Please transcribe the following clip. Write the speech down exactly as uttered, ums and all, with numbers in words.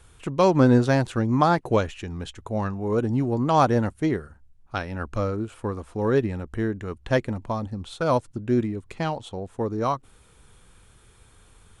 Mister Bowman is answering my question, Mister Cornwood, and you will not interfere, I interposed, for the Floridian appeared to have taken upon himself the duty of counsel for the ox.